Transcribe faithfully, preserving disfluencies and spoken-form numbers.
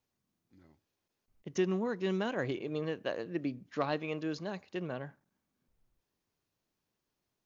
No. It didn't work. It didn't matter. He, I mean, it, it'd be driving into his neck. It didn't matter.